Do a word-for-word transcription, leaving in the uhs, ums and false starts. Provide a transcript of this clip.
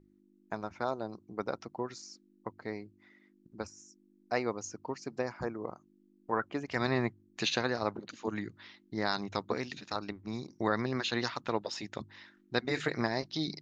أنا فعلًا بدأت كورس أوكي، بس أيوه، بس الكورس بداية حلوة، وركّزي كمان إنِّك تشتغلي على portfolio، يعني طبّقي اللي بتتعلميه واعملي مشاريع حتى لو بسيطة، ده بيفرق معاكِ